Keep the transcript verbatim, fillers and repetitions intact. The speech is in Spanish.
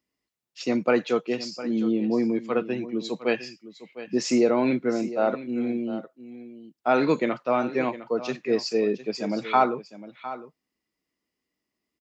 siempre hay choques, siempre hay choques y muy, muy fuertes, muy, incluso, muy fuertes pues, incluso pues decidieron implementar, decidieron implementar un, un, algo que no estaba antes en los coches, que, se, que se llama el halo.